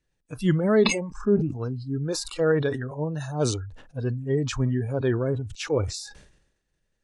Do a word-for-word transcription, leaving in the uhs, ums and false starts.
If you married imprudently, you miscarried at your own hazard at an age when you had a right of choice.